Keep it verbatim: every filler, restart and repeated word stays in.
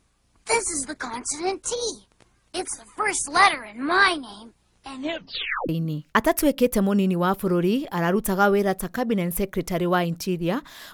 This is the consonant T. It's the first letter in my name, and it's... Atatuekete munini wa bururi ararutaga wira ta cabinet secretary wa interior